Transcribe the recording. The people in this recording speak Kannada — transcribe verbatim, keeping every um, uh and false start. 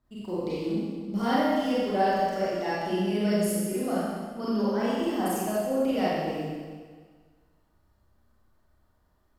ಈ ಕೋಟೆಯು ಭಾರತೀಯ ಪುರಾತತ್ವ ಇಲಾಖೆ ನಿರ್ವಹಿಸುತ್ತಿರುವ ಒಂದು ಐತಿಹಾಸಿಕ ಕೋಟೆಯಾಗಿದೆ.